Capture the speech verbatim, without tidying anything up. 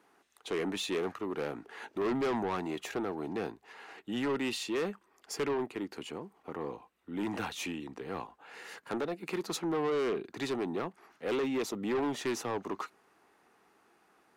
저희 엠비씨 예능 프로그램 놀면 뭐하니에 출연하고 있는 이효리 씨의 새로운 캐릭터죠. 바로 린다 G인데요. 간단하게 캐릭터 설명을 드리자면요. 엘에이에서 미용실 사업으로 크...